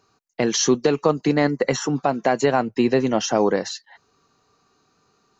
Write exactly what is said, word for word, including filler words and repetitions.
El sud del continent és un pantà gegantí de dinosaures.